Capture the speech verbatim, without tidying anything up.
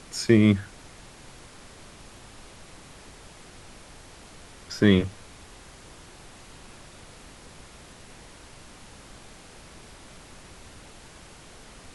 Sim, sim.